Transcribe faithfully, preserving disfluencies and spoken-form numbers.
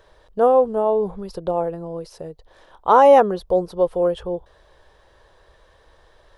No, no, Mister Darling always said. I am responsible for it all.